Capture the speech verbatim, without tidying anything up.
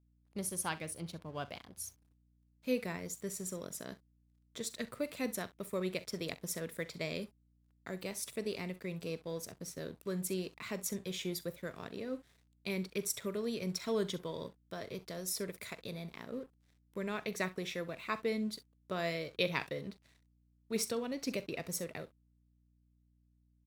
Mississaugas and Chippewa bands. Hey guys, this is Alyssa. Just a quick heads up before we get to the episode for today. Our guest for the Anne of Green Gables episode, Lindsay, had some issues with her audio, and it's totally intelligible, but it does sort of cut in and out. We're not exactly sure what happened, but it happened. We still wanted to get the episode out.